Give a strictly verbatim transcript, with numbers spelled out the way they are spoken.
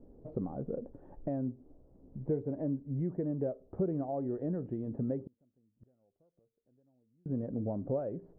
customize it. And there's an and you can end up putting all your energy into making something general purpose and then only using it in one place.